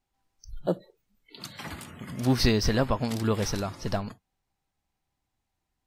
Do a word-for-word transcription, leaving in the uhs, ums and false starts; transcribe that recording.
Hop. Vous, c'est celle-là, par contre, vous l'aurez celle-là, cette arme.